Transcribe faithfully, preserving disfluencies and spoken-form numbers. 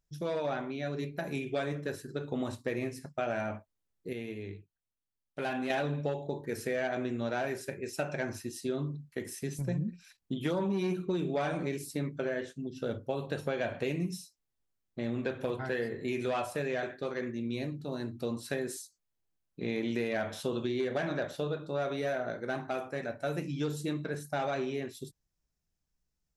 Eso a mí ahorita igual y te sirve como experiencia para eh, planear un poco que sea aminorar esa, esa transición que existe. Ujú. Yo, mi hijo igual, él siempre ha hecho mucho deporte, juega tenis, eh, un Ah, deporte y lo hace de alto rendimiento, entonces eh, le absorbí, bueno, le absorbe todavía gran parte de la tarde y yo siempre estaba ahí en sus